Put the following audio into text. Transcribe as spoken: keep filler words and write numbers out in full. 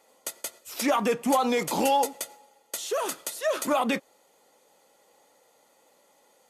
Fier de toi, négro. Peur de